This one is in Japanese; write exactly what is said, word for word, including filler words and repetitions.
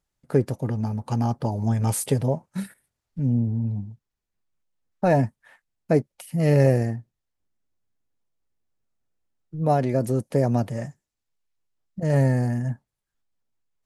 低いところなのかなとは思いますけど。うん。はい。はい。ええ、周りがずっと山で。ええ